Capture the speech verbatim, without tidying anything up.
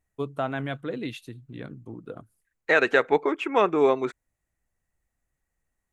botar na minha playlist, Young Buddha. É, daqui a pouco eu te mando a música.